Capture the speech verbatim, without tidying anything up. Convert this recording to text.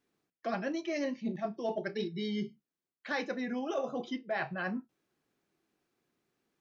ก่อนหน้านี้แกยังเห็นทำตัวปกติดีใครจะไปรู้ล่ะว่าเขาคิดแบบนั้น